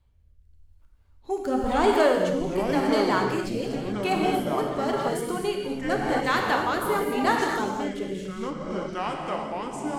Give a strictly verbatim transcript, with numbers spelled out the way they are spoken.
હું ગભરાઈ ગયો છું કે તમને લાગે છે કે હું ફોન પર વસ્તુની ઉપલબ્ધતા તપાસ્યા વિના દુકાન પર જઈશ.